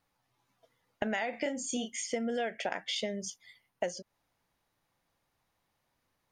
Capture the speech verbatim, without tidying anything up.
Americans seek similar attractions as well.